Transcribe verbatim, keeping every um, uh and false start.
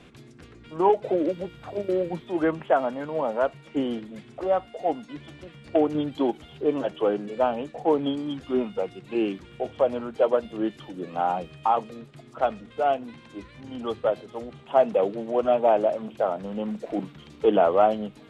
lokhu ukuphuka kusuka emhlanganweni ungakapheli kuyakhombisa ukuthi ikhona into engajwayelekanga, ikhona into eyenzakeleyo okufanele ukuthi abantu bethuke ngayo. Akuhambisani lesimilo sakhe sokuthanda ukubonakala emhlanganweni emkhulu elabanye